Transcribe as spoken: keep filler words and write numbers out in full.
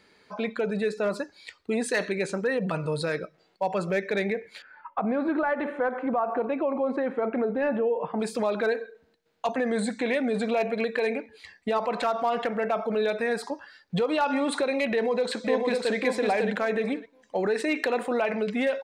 Click कर दीजिए इस तरह से, तो इस एप्लीकेशन पे ये बंद हो जाएगा। वापस बैक करेंगे। अब म्यूजिक लाइट इफेक्ट की बात करते हैं, कौन कौन से इफेक्ट मिलते हैं जो हम इस्तेमाल करें अपने म्यूजिक के लिए। म्यूजिक लाइट पे क्लिक करेंगे, यहाँ पर चार पांच टेम्पलेट आपको मिल जाते हैं। इसको जो भी आप यूज करेंगे डेमो देख सकते हो किस तरीके से लाइट दिखाई देगी, और ऐसे ही कलरफुल लाइट मिलती है